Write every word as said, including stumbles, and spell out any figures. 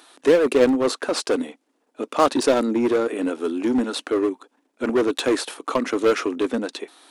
There again was Castani, a partisan leader in a voluminous peruke and with a taste for controversial divinity.